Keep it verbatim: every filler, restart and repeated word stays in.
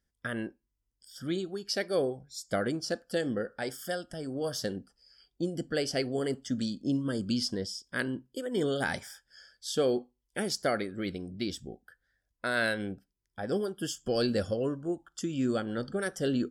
And three weeks ago, starting September, I felt I wasn't in the place I wanted to be in my business and even in life. So I started reading this book. And I don't want to spoil the whole book to you. I'm not going to tell you